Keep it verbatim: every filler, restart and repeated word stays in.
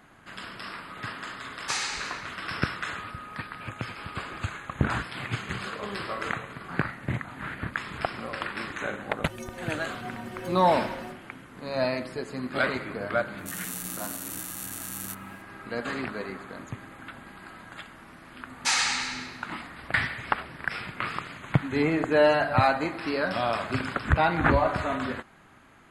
No, yeah, it's a synthetic. Uh, leather is very expensive. This is uh, Aditya. Ah. His son got from the